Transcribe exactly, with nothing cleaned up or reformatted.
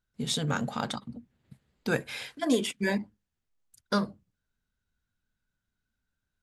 也是蛮夸张的。对，那你觉得，嗯，